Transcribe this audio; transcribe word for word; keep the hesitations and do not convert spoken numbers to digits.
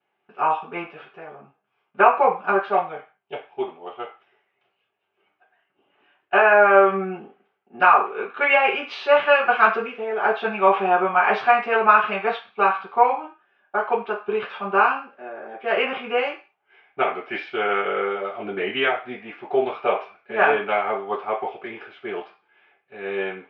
het algemeen te vertellen. Welkom, Alexander. Ja, goedemorgen. Um, nou, kun jij iets zeggen? We gaan het er niet de hele uitzending over hebben, maar er schijnt helemaal geen wespenplaag te komen. Waar komt dat bericht vandaan? Uh, heb jij enig idee? Nou, dat is uh, aan de media, die, die verkondigt dat. Ja. En daar wordt happig op ingespeeld. En